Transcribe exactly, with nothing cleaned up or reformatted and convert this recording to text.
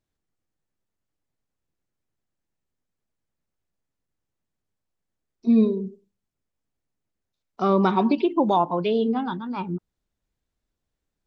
Ừ. Ờ mà không biết cái khu bò màu đen đó là nó làm